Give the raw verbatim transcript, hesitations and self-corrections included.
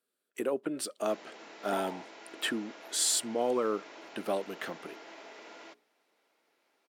it opens up um, to smaller development company.